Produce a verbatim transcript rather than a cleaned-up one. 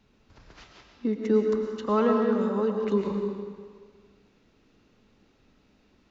ютуб тролли мировой тур